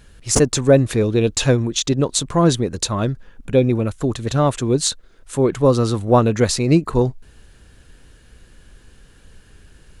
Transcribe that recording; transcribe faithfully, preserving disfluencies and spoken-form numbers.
He said to Renfield in a tone which did not surprise me at the time, but only when I thought of it afterwards, for it was as of one addressing an equal,